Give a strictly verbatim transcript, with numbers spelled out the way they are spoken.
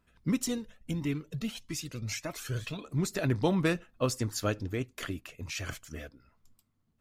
Mitten in dem dicht besiedelten Stadtviertel musste eine Bombe aus dem Zweiten Weltkrieg entschärft werden.